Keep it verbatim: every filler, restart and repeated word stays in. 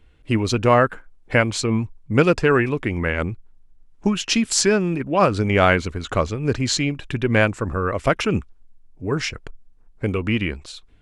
He was a dark, handsome, military-looking man, whose chief sin it was in the eyes of his cousin that he seemed to demand from her affection, worship, and obedience.